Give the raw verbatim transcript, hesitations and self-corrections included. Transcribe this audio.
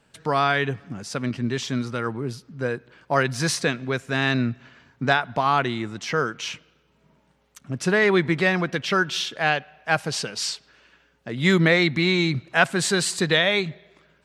bride, uh, seven conditions that are that are existent within that body, the church. And today we begin with the church at Ephesus. Uh, you may be Ephesus today.